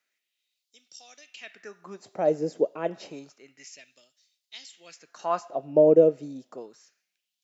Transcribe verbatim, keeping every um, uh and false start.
Imported capital goods prices were unchanged in December, as was the cost of motor vehicles.